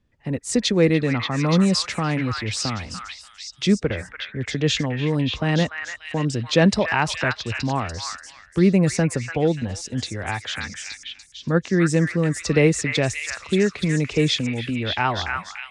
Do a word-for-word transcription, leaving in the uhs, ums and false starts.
and it's situated in a harmonious trine with your sign. Jupiter, your traditional ruling planet, forms a gentle aspect with Mars, breathing a sense of boldness into your actions. Mercury's influence today suggests clear communication will be your ally.